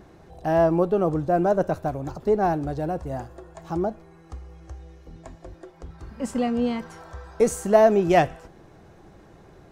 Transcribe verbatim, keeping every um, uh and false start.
مدن وبلدان، ماذا تختارون؟ أعطينا المجالات يا محمد. إسلاميات. إسلاميات.